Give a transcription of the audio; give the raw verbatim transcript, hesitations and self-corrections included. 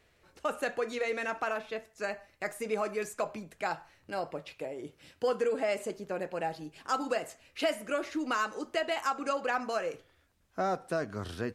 To se podívejme na pana ševce, jak si vyhodil z kopítka. No počkej, po druhé se ti to nepodaří. A vůbec, šest grošů mám u tebe a budou brambory. A tak řeď